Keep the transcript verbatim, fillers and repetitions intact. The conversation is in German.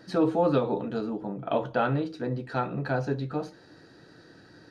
zur Vorsorgeuntersuchung, auch dann nicht, wenn die Krankenkasse die Kosten